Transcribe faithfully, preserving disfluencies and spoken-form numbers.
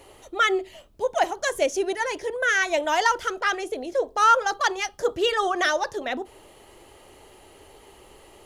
มันผู้ป่วยเขาเกิดเสียชีวิตอะไรขึ้นมาอย่างน้อยเราทำตามในสิ่งที่ถูกต้องแล้วตอนนี้คือพี่รู้นะว่าถึงแม้ผู้